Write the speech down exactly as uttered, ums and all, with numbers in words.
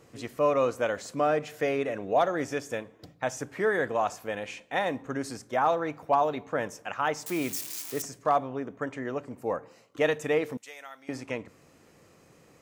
Gives you photos that are smudge, fade, and water resistant, has superior gloss finish, and produces gallery quality prints at high speeds. This is probably the printer you're looking for. Get it today from J and R Music Incorporated.